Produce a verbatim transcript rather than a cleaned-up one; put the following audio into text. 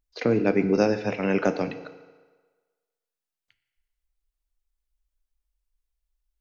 Troi l'avinguda de Ferran el Catòlic.